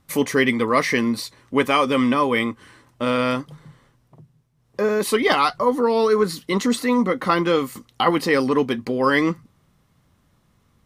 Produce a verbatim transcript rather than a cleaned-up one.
infiltrating the Russians without them knowing. Uh, uh, so yeah, overall it was interesting, but kind of, I would say, a little bit boring.